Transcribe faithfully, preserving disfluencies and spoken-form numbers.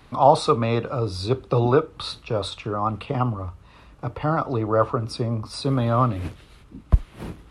Also made a zip the lips gesture on camera, apparently referencing Simeone.